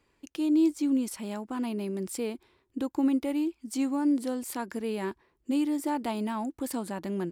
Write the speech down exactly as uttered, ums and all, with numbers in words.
केनि जिउनि सायाव बानायनाय मोनसे डकुमेन्टारि जीवन जलसाघ'रेआ नैरोजा दाइनआव फोसावजादोंमोन।